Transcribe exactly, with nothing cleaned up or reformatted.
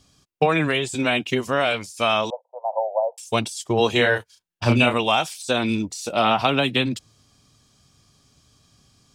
Born and raised in Vancouver. I've uh, lived here my whole life, went to school here, have never left. And uh, how did I get into